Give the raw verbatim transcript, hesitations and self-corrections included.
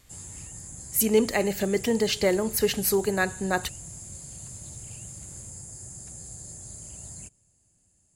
Sie nimmt eine vermittelnde Stellung zwischen sogenannten Nat